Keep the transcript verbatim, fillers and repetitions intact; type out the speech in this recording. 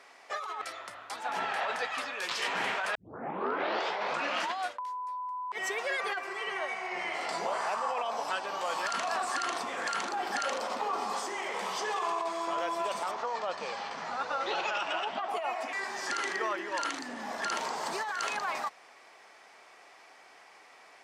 항상 언제 퀴즈를 낼지 모르겠지만 어, 즐기면 돼요 분위기를. 뭐 아무거나 한번 가야 되는 거 아니야? 아, 나 진짜 장소원 같아. 로봇 같아요. 이거 이거 이거 나중에 봐 이거.